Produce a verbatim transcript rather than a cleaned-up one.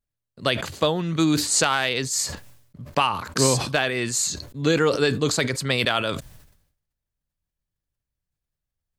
like phone booth size box Ugh. that is literally, it looks like it's made out of